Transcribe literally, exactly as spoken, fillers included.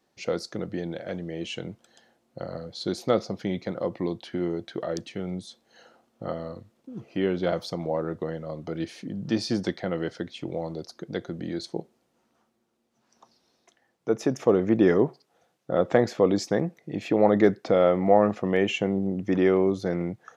So it's going to be an animation. Uh, so it's not something you can upload to to iTunes. Uh, here you have some water going on, but if this is the kind of effect you want, that's that could be useful. That's it for the video. Uh, thanks for listening. If you want to get uh, more information, videos, and